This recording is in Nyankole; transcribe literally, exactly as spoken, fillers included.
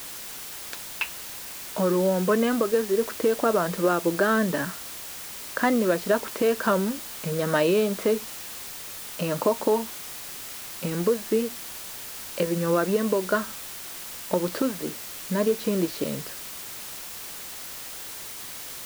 Oruhombo n'emboga ezirikuteekwa abantu ba Buganda kandi nibakira kuteekamu enyama y'ente, enkoko, embuzi, ebinyoobwa by'emboga, obutuzi nari ekindi kintu.